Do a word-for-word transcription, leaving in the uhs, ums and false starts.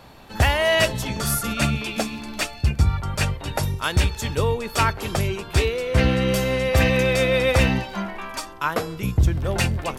Can't you see? I need to know if I can make it. I need to know what